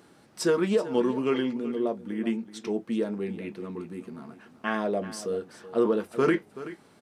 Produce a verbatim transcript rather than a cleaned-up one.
ചെറിയ മുറിവുകളിൽ നിന്നുള്ള bleeding stop ചെയ്യാൻ വേണ്ടിയിട്ട് നമ്മൾ ഉപയോഗിക്കുന്നതാണ് ആലംസ്, അതുപോലെ ഫെറിക്